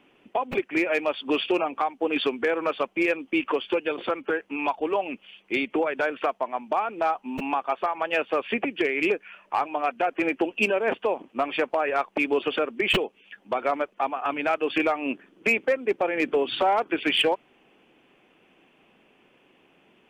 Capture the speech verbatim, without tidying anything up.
publicly ay mas gusto ng kampo ni Sombrero na sa P N P Custodial Center makulong. Ito ay dahil sa pangamba na makasama niya sa City Jail ang mga dati nitong inaresto nang siya pa ay aktibo sa serbisyo. Bagamat aminado silang depende pa rin ito sa desisyon